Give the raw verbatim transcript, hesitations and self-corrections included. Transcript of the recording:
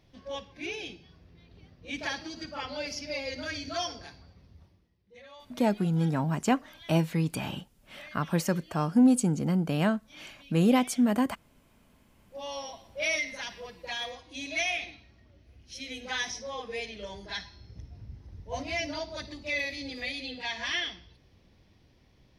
함께하고 있는 영화죠. Everyday. 아, 벌써부터 흥미진진한데요. 매일 아침마다 다...